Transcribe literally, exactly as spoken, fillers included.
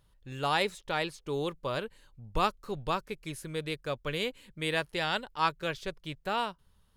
Lifestyle store पर बक्ख-बक्ख किसमें दे कपड़ें मेरा ध्यान आकर्शत कीता।